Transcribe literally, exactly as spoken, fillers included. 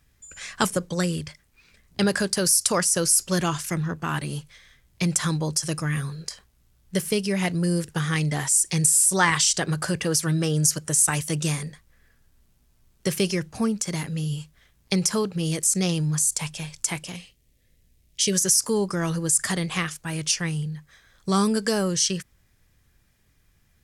of the blade. And Makoto's torso split off from her body and tumbled to the ground. The figure had moved behind us and slashed at Makoto's remains with the scythe again. The figure pointed at me and told me its name was Teke Teke. She was a schoolgirl who was cut in half by a train. Long ago, she